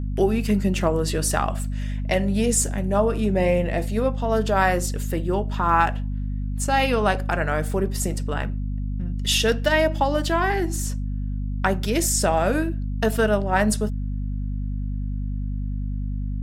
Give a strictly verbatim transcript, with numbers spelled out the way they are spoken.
All you can control is yourself. And yes, I know what you mean. If you apologized for your part, say you're like, I don't know, forty percent to blame. Should they apologize? I guess so, if it aligns with